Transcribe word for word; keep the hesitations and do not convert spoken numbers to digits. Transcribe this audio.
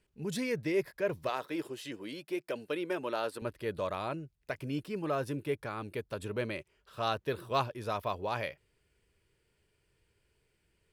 مجھے یہ دیکھ کر واقعی خوشی ہوئی کہ کمپنی میں ملازمت کے دوران تکنیکی ملازم کے کام کے تجربے میں خاطر خواہ اضافہ ہوا ہے۔